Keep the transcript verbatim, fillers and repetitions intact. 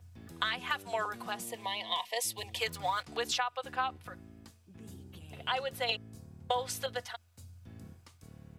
I have more requests in my office when kids want with Shop with a Cop for, I would say, most of the time.